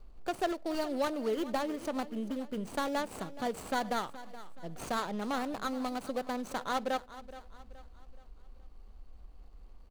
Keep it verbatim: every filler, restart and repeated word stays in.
Kasalukuyang one-way dahil sa matinding pinsala sa kalsada. Nagsaan naman ang mga sugatan sa Abra